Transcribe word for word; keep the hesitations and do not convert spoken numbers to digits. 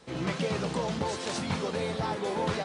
Me quedo con vos, testigo del algo voy a